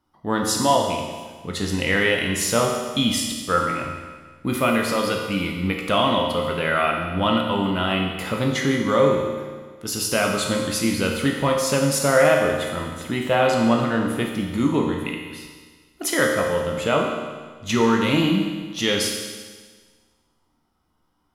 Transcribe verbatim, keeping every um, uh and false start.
We're in Smallheath, which is an area in southeast Birmingham. We find ourselves at the McDonald's over there on one oh nine Coventry Road. This establishment receives a three point seven star average from three thousand one hundred fifty Google reviews. Let's hear a couple of them, shall we? Jordan, just